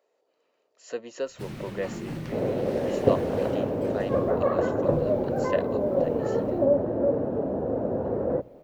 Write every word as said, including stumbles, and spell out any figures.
Services were progressively restored within five hours from the onset of the incident.